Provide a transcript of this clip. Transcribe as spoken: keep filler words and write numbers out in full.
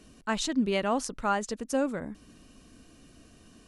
I shouldn't be at all surprised if it's over.